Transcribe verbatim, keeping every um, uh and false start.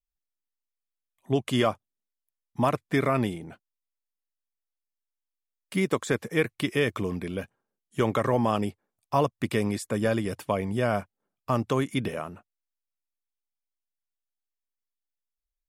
Lukija Martti Raniin. Kiitokset Erkki Eklundille, jonka romaani Alppikengistä jäljet vain jää antoi idean.